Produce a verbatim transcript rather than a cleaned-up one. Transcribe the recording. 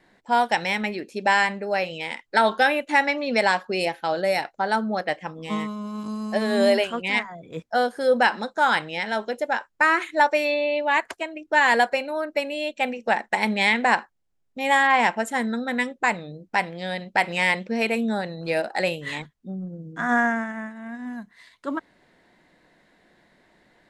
พ่อกับแม่มาอยู่ที่บ้านด้วยอย่างเงี้ยเราก็แทบไม่มีเวลาคุยกับเขาเลยอ่ะเพราะเรามัวแต่ทำงาอืนเออมอะไรอย่างเข้าใจเงี้ยเออคือแบบเมื่อก่อนเนี้ยเราก็จะแบบป่ะเราไปวัดกันดีกว่าเราไปนู่นไปนี่กันดีกว่าแต่อันเนี้ยแบบไม่ได้อ่ะเพราะฉันต้องมานั่งปั่นปั่นเงินปั่นงานเพื่อให้ได้เงินเยอะอะไรอย่างเงี้ยอืมอ่าก็